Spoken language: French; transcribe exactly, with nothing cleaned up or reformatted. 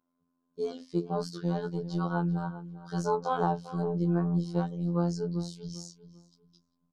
Il fait construire des dioramas présentant la faune des mammifères et oiseaux de Suisse.